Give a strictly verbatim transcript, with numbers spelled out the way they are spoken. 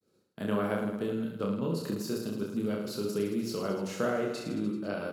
I know I haven't been the most consistent with new episodes lately, so I will try to uh,